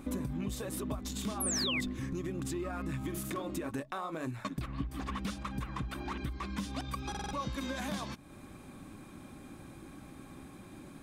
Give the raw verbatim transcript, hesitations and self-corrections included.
Muszę zobaczyć mamę, choć nie wiem gdzie jadę, więc skąd jadę, amen. Welcome to hell.